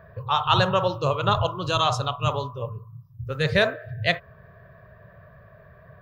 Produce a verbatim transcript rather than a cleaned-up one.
আলেমরা বলতে হবে না, অন্য যারা আছেন আপনারা বলতে হবে। তো দেখেন এক